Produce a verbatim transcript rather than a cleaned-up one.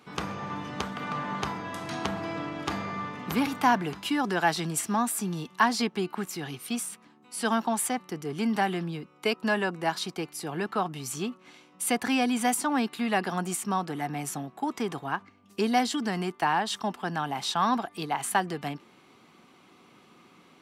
Véritable cure de rajeunissement signée A G P Couture et Fils sur un concept de Linda Lemieux, technologue d'architecture Le Corbusier, cette réalisation inclut l'agrandissement de la maison côté droit et l'ajout d'un étage comprenant la chambre et la salle de bain.